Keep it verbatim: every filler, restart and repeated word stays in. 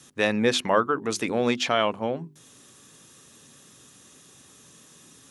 Then Miss Margaret was the only child home?